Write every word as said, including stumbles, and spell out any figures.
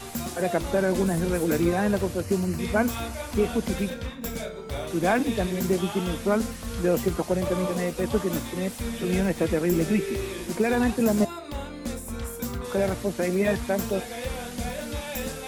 para captar algunas irregularidades en la contratación municipal que justifica y también déficit mensual de doscientos cuarenta millones de pesos que nos tiene sumido en esta terrible crisis. Y claramente la, la responsabilidad es tanto